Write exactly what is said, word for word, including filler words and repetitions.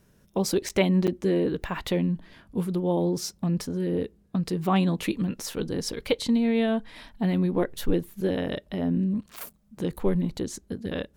Also extended the, the pattern over the walls onto the onto vinyl treatments for the sort of kitchen area, and then we worked with the um, the coordinators, the